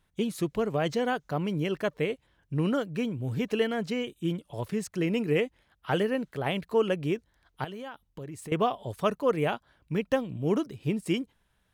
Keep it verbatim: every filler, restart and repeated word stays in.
ᱤᱧ ᱥᱩᱯᱟᱨᱵᱷᱟᱭᱡᱟᱨ ᱟᱜ ᱠᱟᱹᱢᱤ ᱧᱮᱞ ᱠᱟᱛᱮ ᱱᱩᱱᱟᱹᱜ ᱜᱮᱧ ᱢᱩᱦᱤᱛ ᱞᱮᱱᱟ ᱡᱮ ᱤᱧ ᱚᱯᱷᱤᱥ ᱠᱞᱤᱱᱤᱝ ᱨᱮ ᱟᱞᱮᱨᱮᱱ ᱠᱞᱟᱭᱮᱱᱴ ᱠᱚ ᱞᱟᱹᱜᱤᱫ ᱟᱞᱮᱭᱟᱜ ᱯᱚᱨᱤᱥᱮᱵᱟ ᱚᱯᱷᱟᱨ ᱠᱚ ᱨᱮᱭᱟᱜ ᱢᱤᱫᱴᱟᱝ ᱢᱩᱲᱩᱫ ᱦᱤᱸᱥᱤᱧ